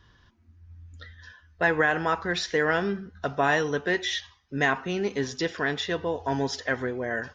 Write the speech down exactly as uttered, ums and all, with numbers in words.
By Rademacher's theorem, a Bie-Lipschitz mapping is differentiable almost everywhere.